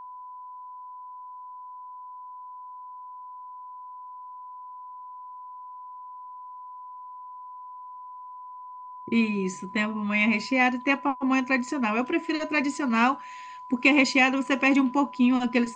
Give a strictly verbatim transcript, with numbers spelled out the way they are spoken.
Isso, tem a pamonha recheada e tem a pamonha tradicional. Eu prefiro a tradicional, porque a recheada você perde um pouquinho aquele